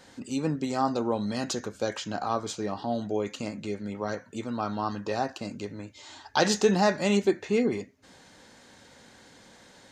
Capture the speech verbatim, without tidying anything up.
Even beyond the romantic affection that obviously a homeboy can't give me, right? Even my mom and dad can't give me. I just didn't have any of it, period.